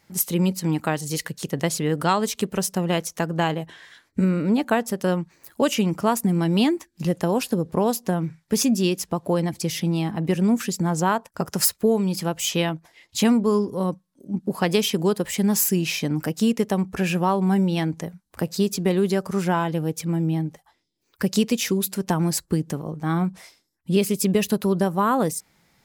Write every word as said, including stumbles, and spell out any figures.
стремиться, мне кажется, здесь какие-то, да, себе галочки проставлять и так далее. Мне кажется, это очень классный момент для того, чтобы просто посидеть спокойно в тишине, обернувшись назад, как-то вспомнить вообще, чем был уходящий год вообще насыщен, какие ты там проживал моменты, какие тебя люди окружали в эти моменты, какие ты чувства там испытывал. Да? Если тебе что-то удавалось,